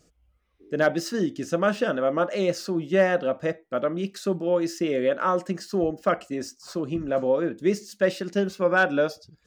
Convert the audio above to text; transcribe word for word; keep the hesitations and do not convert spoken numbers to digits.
den här besvikelsen man känner. Man är så jädra peppad. De gick så bra i serien. Allting såg faktiskt så himla bra ut. Visst, special teams var värdelöst.